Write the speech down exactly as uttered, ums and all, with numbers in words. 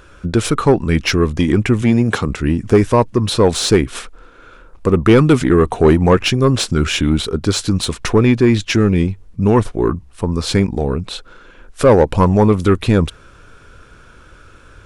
difficult nature of the intervening country, they thought themselves safe. But a band of Iroquois marching on snowshoes a distance of twenty days' journey northward from the Saint Lawrence fell upon one of their camps.